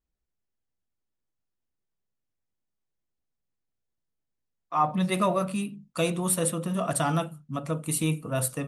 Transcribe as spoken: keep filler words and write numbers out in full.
आपने देखा होगा कि कई दोस्त ऐसे होते हैं जो अचानक मतलब किसी एक रास्ते